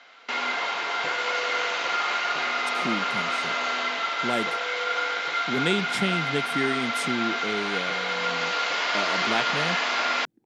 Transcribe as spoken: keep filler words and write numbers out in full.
It's cool kind of shit. Like, when they changed Nick Fury into a, um, a, a black man,